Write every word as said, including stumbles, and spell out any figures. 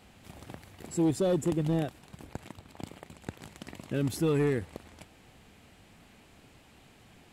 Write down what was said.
So we decided to take a nap. And I'm still here.